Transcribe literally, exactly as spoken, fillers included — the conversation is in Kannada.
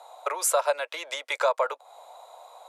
ರು ಸಹ ನಟಿ ದೀಪಿಕಾ ಪಡುಕೋಣೆ